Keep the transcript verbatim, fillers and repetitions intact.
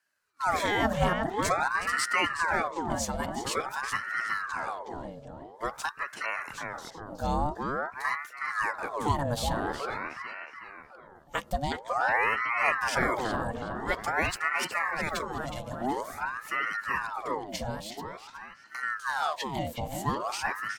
Go. Get a massage. Activate. Just. And for